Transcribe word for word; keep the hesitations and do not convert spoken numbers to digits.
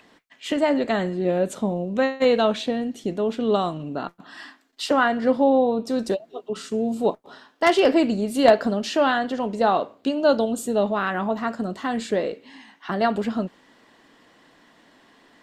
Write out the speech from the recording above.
吃下去感觉从胃到身体都是冷的，吃完之后就觉得很不舒服。但是也可以理解，可能吃完这种比较冰的东西的话，然后它可能碳水含量不是很